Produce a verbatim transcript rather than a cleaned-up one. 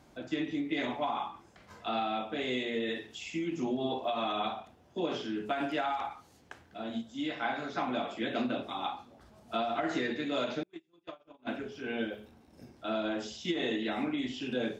监听电话，呃，被驱逐，呃，迫使搬家，呃，以及孩子上不了学等等啊，呃，而且这个陈桂秋教授呢，就是呃谢阳律师的